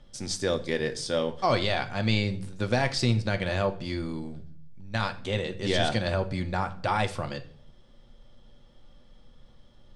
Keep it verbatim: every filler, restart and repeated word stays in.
and still get it. So oh yeah, I mean the vaccine's not going to help you not get it. It's yeah. just going to help you not die from it.